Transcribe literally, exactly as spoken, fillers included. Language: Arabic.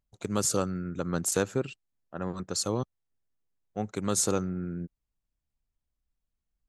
ممكن مثلا لما نسافر انا وانت سوا، ممكن مثلا